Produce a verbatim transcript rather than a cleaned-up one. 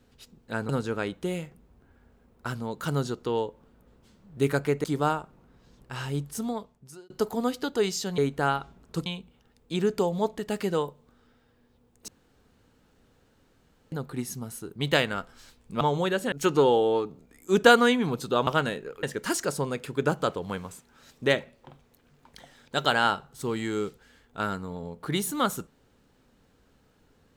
あの彼女がいて、あの彼女と出かけてきはあいつもずっとこの人と一緒にいた時にいると思ってたけどのクリスマスみたいな、まあ、思い出せない。ちょっと歌の意味もちょっとあんま分かんないですけど、確かそんな曲だったと思います。でだからそういうあのクリスマス